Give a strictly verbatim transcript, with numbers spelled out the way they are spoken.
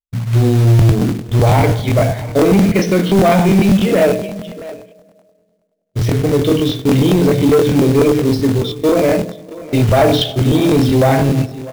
do, do ar que vai. A única questão é que o ar vem meio direto. Você comentou dos pulinhos, aquele outro modelo que você gostou, né? Tem vários pulinhos e o ar não,